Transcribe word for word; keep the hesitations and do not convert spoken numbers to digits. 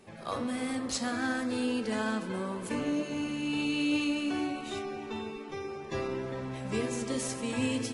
O mém přání dávno víš, hvězdy svítí.